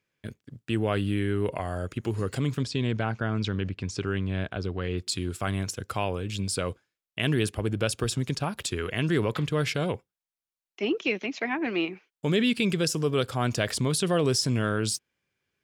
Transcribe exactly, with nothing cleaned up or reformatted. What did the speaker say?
at B Y U are people who are coming from C N A backgrounds or maybe considering it as a way to finance their college. And so Andrea is probably the best person we can talk to. Andrea, welcome to our show. Thank you. Thanks for having me. Well, maybe you can give us a little bit of context. Most of our listeners